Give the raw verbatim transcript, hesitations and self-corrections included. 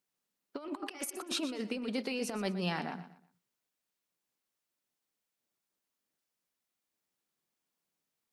तो उनको कैसी खुशी मिलती है, मुझे तो ये समझ नहीं आ रहा।